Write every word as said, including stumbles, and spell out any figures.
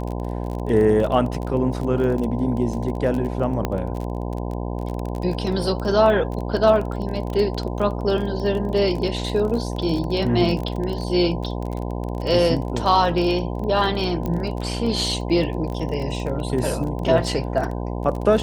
Ee, antik kalıntıları, ne bileyim gezilecek yerleri falan var bayağı. Ülkemiz o kadar o kadar kıymetli toprakların üzerinde yaşıyoruz ki yemek, Hı-hı. müzik, e, tarih, yani müthiş bir ülkede yaşıyoruz. Kesinlikle. Gerçekten. Hatta